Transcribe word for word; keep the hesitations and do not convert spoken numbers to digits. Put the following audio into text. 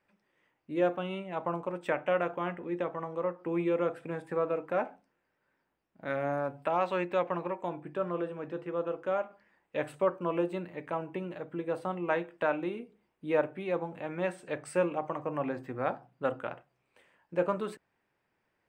या पई आपणकर चार्टर्ड अकाउंट विथ आपणकर टू इयर एक्सपीरियंस थिबा दरकार ता सहित आपणकर कंप्यूटर नॉलेज मध्ये थिबा दरकार expert knowledge in accounting application like tally ERP एवं एमएस एक्सेल आपणकर नॉलेज थिबा दरकार। देखंतु